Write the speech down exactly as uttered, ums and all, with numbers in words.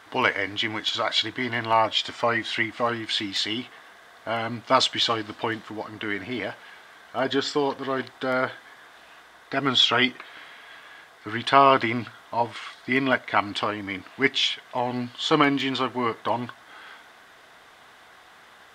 bullet engine, which has actually been enlarged to five thirty-five c c. Um, that's beside the point for what I'm doing here. I just thought that I'd uh, demonstrate the retarding of the inlet cam timing, which on some engines I've worked on